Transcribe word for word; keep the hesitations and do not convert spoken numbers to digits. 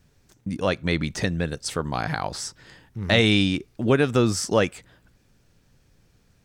like maybe ten minutes from my house. Mm-hmm. A one of those like